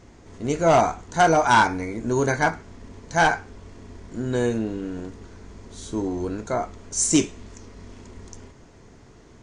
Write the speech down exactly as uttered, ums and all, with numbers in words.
ทีนี้ก็ถ้าเราอ่านอย่างดูนะครับถ้าหนึ่ง ศูนย์ก็สิบ